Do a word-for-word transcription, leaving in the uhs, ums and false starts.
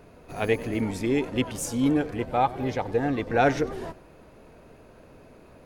Avec les musées, les piscines, les parcs, les jardins, les plages.